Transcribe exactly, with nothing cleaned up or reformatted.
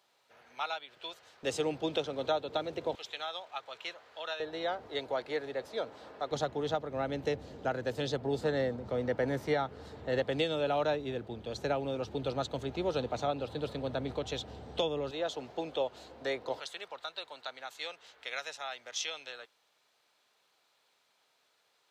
Mala virtud de ser un punto que se encontraba totalmente congestionado a cualquier hora del día y en cualquier dirección. Una cosa curiosa porque normalmente las retenciones se producen en, con independencia, eh, dependiendo de la hora y del punto. Este era uno de los puntos más conflictivos, donde pasaban doscientos cincuenta mil coches todos los días, un punto de congestión y por tanto de contaminación que gracias a la inversión de la